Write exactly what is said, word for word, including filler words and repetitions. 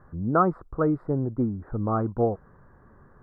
Nice place in the D for my ball.